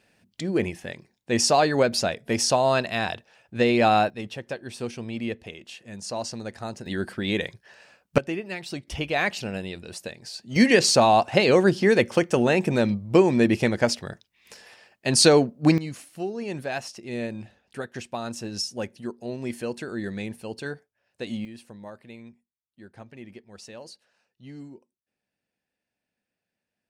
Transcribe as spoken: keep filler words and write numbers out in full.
do anything. They saw your website. They saw an ad. They uh, they checked out your social media page and saw some of the content that you were creating. But they didn't actually take action on any of those things. You just saw, hey, over here, they clicked a link and then boom, they became a customer. And so when you fully invest in direct response as like your only filter or your main filter that you use for marketing your company to get more sales, you